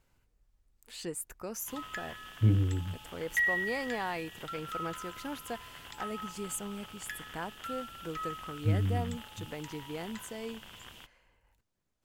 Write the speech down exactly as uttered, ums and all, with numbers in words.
Wszystko super. Te twoje wspomnienia i trochę informacji o książce, ale gdzie są jakieś cytaty? Był tylko jeden? Czy będzie więcej?